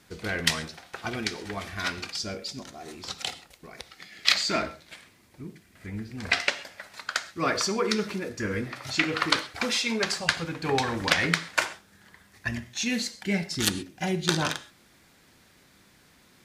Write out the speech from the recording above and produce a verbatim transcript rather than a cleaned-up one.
But bear in mind, I've only got one hand, so it's not that easy. Right, so, ooh, fingers in there. Right, so what you're looking at doing is you're looking at pushing the top of the door away and just getting the edge of that